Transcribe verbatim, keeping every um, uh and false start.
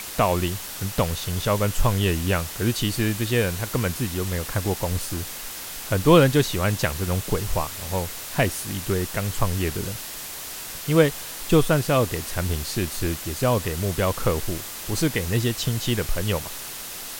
道理，很懂行销跟创业一样，可是其实这些人他根本自己就没有开过公司。很多人就喜欢讲这种鬼话，然后害死一堆刚创业的人。因为就算是要给产品试吃，也是要给目标客户，不是给那些亲戚的朋友嘛。